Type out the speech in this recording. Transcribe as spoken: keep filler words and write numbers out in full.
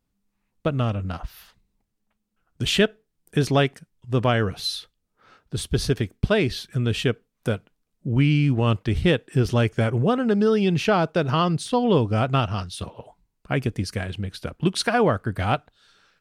but not enough. The ship is like the virus. The specific place in the ship that we want to hit is like that one in a million shot that Han Solo got. Not Han Solo. I get these guys mixed up. Luke Skywalker got